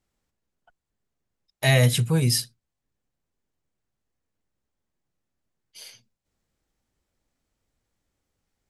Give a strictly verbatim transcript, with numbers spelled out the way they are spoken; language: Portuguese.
É, tipo isso.